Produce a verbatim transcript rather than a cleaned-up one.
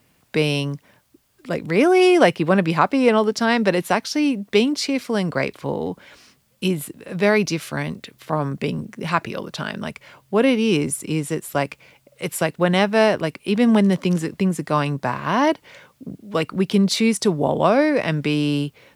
being like, really? Like you want to be happy and all the time? But it's actually being cheerful and grateful is very different from being happy all the time. Like what it is, is it's like, it's like whenever, like even when the things, things are going bad, like we can choose to wallow and be